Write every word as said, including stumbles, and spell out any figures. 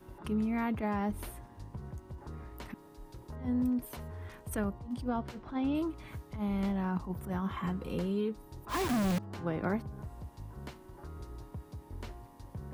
Give me your address. So thank you all for playing, and uh, hopefully I'll have a giveaway or